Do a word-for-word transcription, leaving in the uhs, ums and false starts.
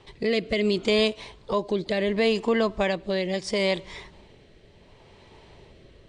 Le permite ocultar el vehículo para poder acceder